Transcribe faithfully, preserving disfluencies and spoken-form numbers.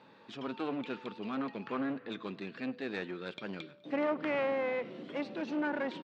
Y sobre todo mucho esfuerzo humano componen el contingente de ayuda española. Creo que esto es una respuesta